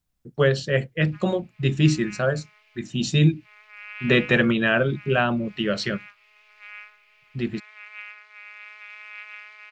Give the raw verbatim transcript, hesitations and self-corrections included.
Pues es, es como difícil, ¿sabes? Difícil determinar la motivación. Difícil.